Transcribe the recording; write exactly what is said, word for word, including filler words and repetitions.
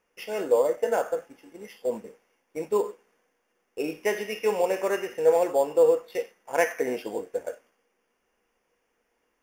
সঙ্গে লড়াইতে না আপনার কিছু জিনিস কমবে। কিন্তু এইটা যদি কেউ মনে করে যে সিনেমা হল বন্ধ হচ্ছে, আর একটা জিনিসও বলতে হয়,